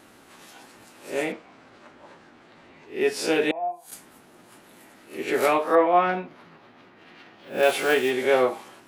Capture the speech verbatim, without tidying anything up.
Okay. It's set in. Get your Velcro on. That's ready to go.